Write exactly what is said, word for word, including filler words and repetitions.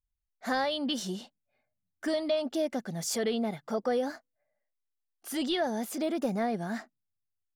班員離避訓練計画の書類ならここよ。次は忘れるでないわ。